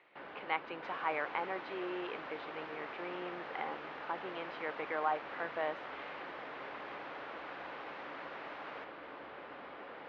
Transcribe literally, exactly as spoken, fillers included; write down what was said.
connecting to higher energy, envisioning your dreams, and plugging into your bigger life purpose.